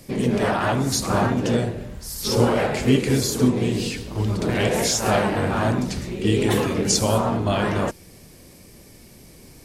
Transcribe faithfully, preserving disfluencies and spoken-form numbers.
In der Angst wandle, so erquickest du mich und reckst deine Hand gegen den Zorn meiner